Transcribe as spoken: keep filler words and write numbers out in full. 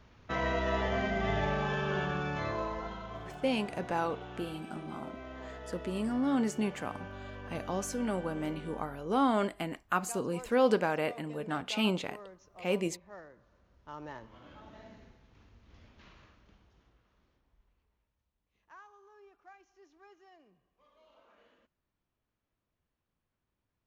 Think about being alone. So being alone is neutral. I also know women who are alone and absolutely thrilled about it and would not change it. Okay, these. Amen.